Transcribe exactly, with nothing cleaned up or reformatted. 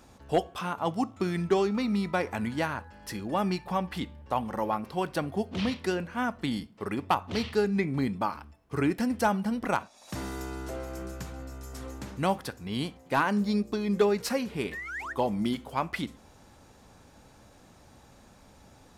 พกพาอาวุธปืนโดยไม่มีใบอนุญาตถือว่ามีความผิดต้องระวังโทษจำคุกไม่เกินห้าปีหรือปรับไม่เกิน หนึ่งหมื่น บาทหรือทั้งจำทั้งปรับนอกจากนี้การยิงปืนโดยใช่เหตุก็มีความผิด